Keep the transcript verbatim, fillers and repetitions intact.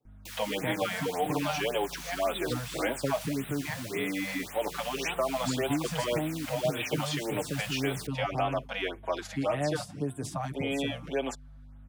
u tom je bila jedna ogromna želja ući u finale svjetskog prvenstva i ono, kad dođeš tamo na svjetsko, to je to sigurno pet šest dana prije kvalifikacija i jednostavno